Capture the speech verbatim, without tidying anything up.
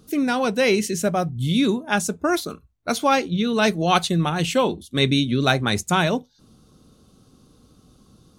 Everything nowadays is about you as a person. That's why you like watching my shows. Maybe you like my style.